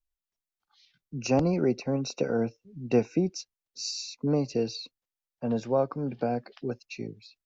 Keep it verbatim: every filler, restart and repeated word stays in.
Jenny returns to Earth, defeats Smetus, and is welcomed back with cheers.